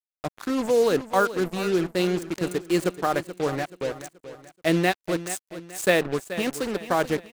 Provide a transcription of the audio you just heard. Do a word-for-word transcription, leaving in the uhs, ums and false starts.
approval and art review and things because it is a product for Netflix. And Netflix said, we're canceling the project